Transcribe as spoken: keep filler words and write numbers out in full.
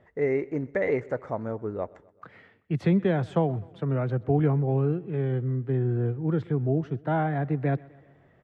øh, end bagefter komme og rydde op. I Tingbjerg Sogn, som jo altså er et boligområde øh, ved Utterslev Mose, der er det hvert